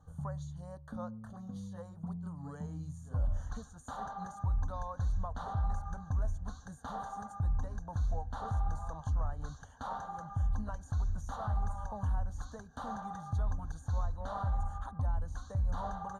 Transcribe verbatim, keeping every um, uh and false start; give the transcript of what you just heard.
Fresh haircut, clean shave with the razor. It's a sickness where God is my witness. Been blessed with this gift since the day before Christmas. I'm trying, I am nice with the science on how to stay king of this jungle just like lions. I gotta stay humble.